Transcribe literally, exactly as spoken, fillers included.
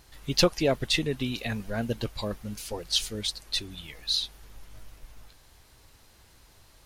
He took the opportunity and ran the department for its first two years.